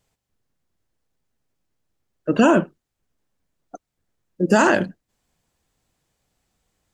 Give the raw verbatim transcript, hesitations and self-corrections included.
Total, total.